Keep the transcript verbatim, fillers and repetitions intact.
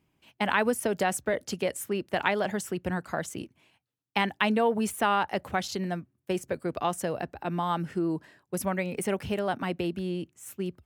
And I was so desperate to get sleep that I let her sleep in her car seat. And I know we saw a question in the Facebook group also, a, a mom who was wondering, is it okay to let my baby sleep